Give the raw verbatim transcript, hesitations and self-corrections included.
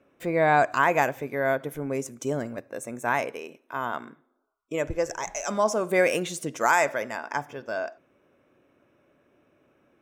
figure out, I got to figure out different ways of dealing with this anxiety. Um, you know, because I, I'm also very anxious to drive right now after the